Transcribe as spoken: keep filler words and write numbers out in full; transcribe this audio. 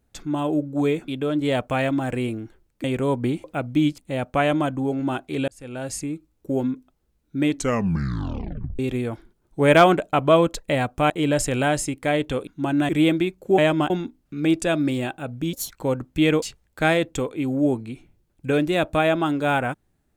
ma ugwe idonj e apaya ma Ring, Nairobi. Abich e apaya maduong' ma Haile Selassie kuom mita abiriyo. We round about e apaya Haile Selassie kaeto mana riembi kuom mita mia abich kod piero kaeto iwuogi. Donje apaya ma Ngara